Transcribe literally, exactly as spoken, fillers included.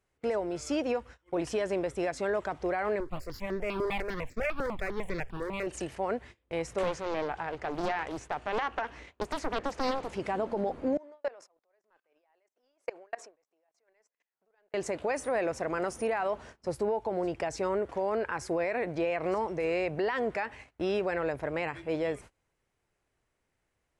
homicidio. Policías de investigación lo capturaron en posesión de un arma de fuego en calles de la colonia El Sifón. Esto es en la alcaldía Iztapalapa. Este sujeto está identificado como uno de los autores materiales y, según las investigaciones, durante el secuestro de los hermanos Tirado, sostuvo comunicación con Asuer, yerno de Blanca, y bueno, la enfermera. Ella es